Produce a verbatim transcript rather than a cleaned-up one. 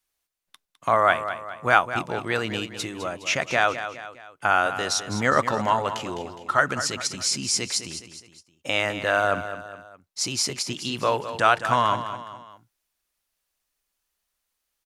All right. Well, people really need to uh, check out uh, this miracle molecule, carbon sixty, C sixty, and um, C sixty evo dot com.